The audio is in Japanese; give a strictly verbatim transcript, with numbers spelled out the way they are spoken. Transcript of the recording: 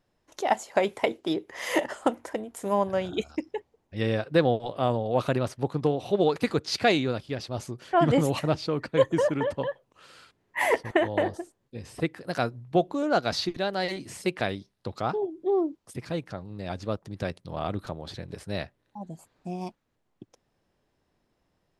き足は痛いっていう、ほんとに都合のいい。ああ、いやいや、でも、あの、分かります。僕とほぼ結構近いような気がします。今のおそうですか。話をお伺いすると。その、すね、せかなんか僕らが知らない世界とか、うんうん。世界観ね、味わってみたいってのはあるかもしれんですね。そうですね。